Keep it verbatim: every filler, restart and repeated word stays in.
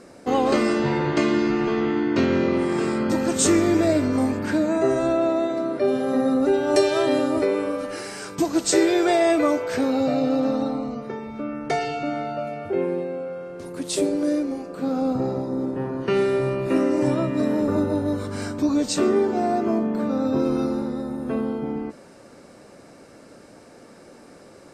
똑같이 외모가 똑같이 외모가 똑같이 외모가 똑같이 외모가